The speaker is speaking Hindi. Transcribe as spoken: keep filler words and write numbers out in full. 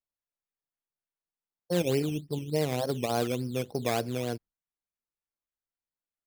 अरे भाई तुमने यार बाद में मेरे को बाद में याद